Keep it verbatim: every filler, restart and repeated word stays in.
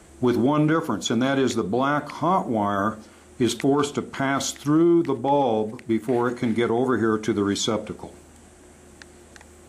with one difference, and that is the black hot wire is forced to pass through the bulb before it can get over here to the receptacle.